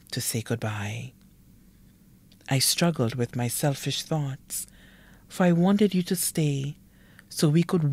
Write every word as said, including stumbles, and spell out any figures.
to say goodbye. I struggled with my selfish thoughts, for I wanted you to stay so we could